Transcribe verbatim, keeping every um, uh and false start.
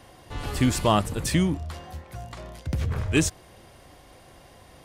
Two spots, a two. This